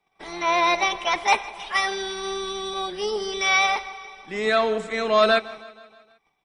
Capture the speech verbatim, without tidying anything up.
لك فتحا مبينا ليغفر لك